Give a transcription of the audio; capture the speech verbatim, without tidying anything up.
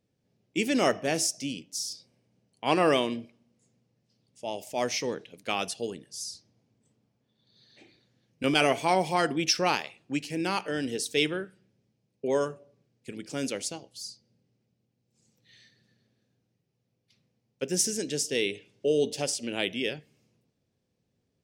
Even our best deeds on our own fall far short of God's holiness. No matter how hard we try, we cannot earn his favor, or can we cleanse ourselves? But this isn't just an Old Testament idea.